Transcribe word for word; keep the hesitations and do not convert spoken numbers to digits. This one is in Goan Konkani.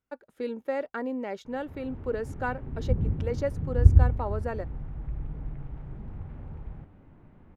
तिका फिल्मफेअर आनी नॅशनल फिल्म पुरस्कार अशे कितलेशेच पुरस्कार फावो जाल्यात.